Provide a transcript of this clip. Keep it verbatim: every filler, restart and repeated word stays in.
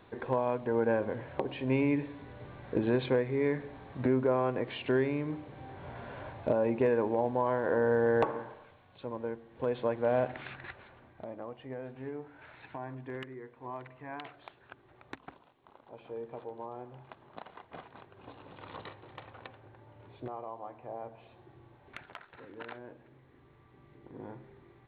clogged or whatever. What you need is this right here, Goo Gone Extreme. Uh, you get it at Walmart or some other place like that. Alright, now what you gotta do is find dirty or clogged caps. I'll show you a couple of mine. It's not all my caps. Like that. Yeah.